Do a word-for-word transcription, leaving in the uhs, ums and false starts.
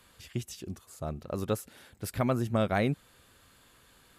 Richtig interessant. Also das, das kann man sich mal rein